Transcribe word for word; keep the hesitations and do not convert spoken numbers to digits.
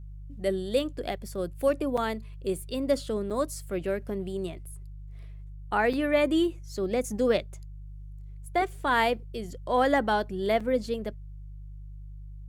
The link to episode forty-one is in the show notes for your convenience. Are you ready? So let's do it. Step five is all about leveraging the